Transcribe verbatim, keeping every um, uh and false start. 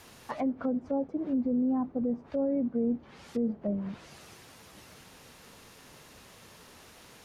and consulting engineer for the Story Bridge, Brisbane.